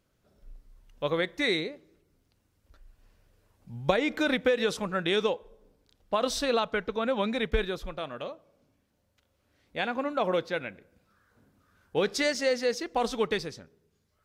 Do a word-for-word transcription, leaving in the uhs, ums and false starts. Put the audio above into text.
ఒక వ్యక్తి bike repair చేసుకుంటున్నాడు, ఏదో పర్సు ఇలా పెట్టుకొని వంగి రిపేర్ చేసుకుంటా ఉన్నాడు. వెనక నుండి ఒకడు వచ్చాడండి, వచ్చేసేసేసి పర్సు కొట్టేసేసాడు.